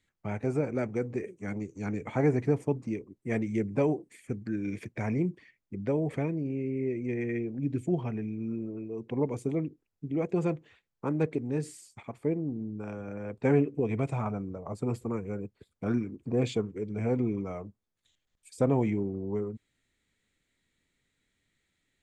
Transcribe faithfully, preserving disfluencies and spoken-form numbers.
وهكذا. لا بجد يعني، يعني حاجه زي كده فاضي يعني، يبداوا في ال- في التعليم، يبداوا فعلا ي- ي- يضيفوها للطلاب. اصلا دلوقتي مثلا عندك الناس حرفيا آه، بتعمل واجباتها على الذكاء الاصطناعي يعني. يعني اللي هي الشب- اللي هي ال- في ثانوي